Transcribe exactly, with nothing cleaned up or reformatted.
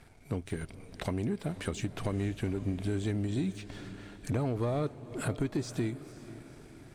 Donc euh, trois minutes, hein, puis ensuite trois minutes une, autre, une deuxième musique. Et là on va un peu tester.